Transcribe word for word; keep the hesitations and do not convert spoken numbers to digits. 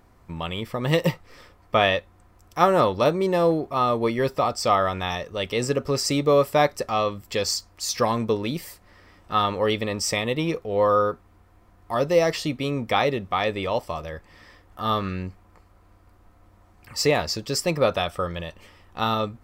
money from it. But I don't know. Let me know uh, what your thoughts are on that. Like, is it a placebo effect of just strong belief um, or even insanity? Or are they actually being guided by the Allfather? Um, so yeah, so just think about that for a minute. Uh,